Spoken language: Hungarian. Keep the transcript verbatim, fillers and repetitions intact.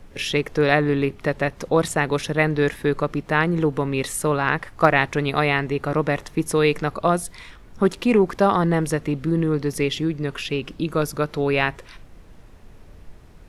Től előléptetett országos rendőrfőkapitány Lubomir Szolák karácsonyi ajándéka Robert Ficoéknak az, hogy kirúgta a Nemzeti Bűnüldözési Ügynökség igazgatóját,